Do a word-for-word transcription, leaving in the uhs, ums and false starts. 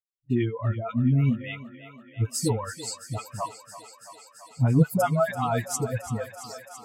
to our naming with source dot com. I lift up my eyes to the cliff.